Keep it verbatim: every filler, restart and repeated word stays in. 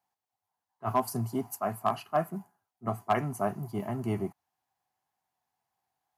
Darauf sind je zwei Fahrstreifen und auf beiden Seiten je ein Gehweg.